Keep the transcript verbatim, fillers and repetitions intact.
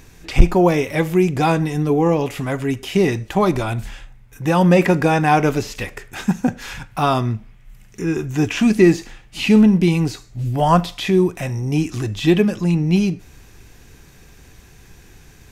take away every gun in the world from every kid, toy gun, they'll make a gun out of a stick. um, the truth is, human beings want to and need, legitimately need